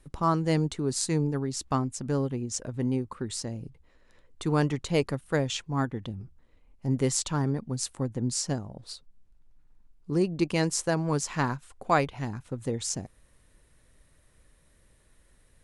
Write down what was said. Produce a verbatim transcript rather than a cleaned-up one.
upon them to assume the responsibilities of a new crusade, to undertake a fresh martyrdom, and this time it was for themselves. Leagued against them was half, quite half, of their sect.